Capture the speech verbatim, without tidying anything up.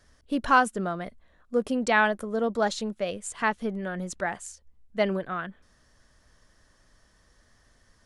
He paused a moment, looking down at the little blushing face half hidden on his breast, then went on.